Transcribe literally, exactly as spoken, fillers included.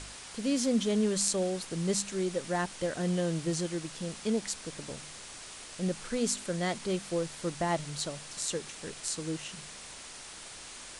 To these ingenuous souls, the mystery that wrapped their unknown visitor became inexplicable, and the priest from that day forth forbade himself to search for its solution.